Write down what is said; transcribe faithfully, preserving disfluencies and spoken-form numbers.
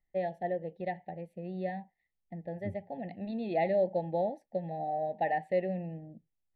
o sea, lo que quieras para ese día. Entonces es como un mini diálogo con vos, como para hacer un,